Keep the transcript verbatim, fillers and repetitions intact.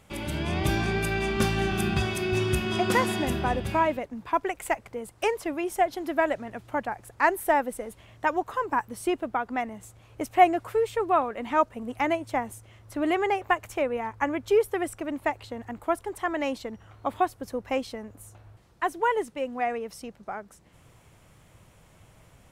Investment by the private and public sectors into research and development of products and services that will combat the superbug menace is playing a crucial role in helping the N H S to eliminate bacteria and reduce the risk of infection and cross-contamination of hospital patients, as well as being wary of superbugs.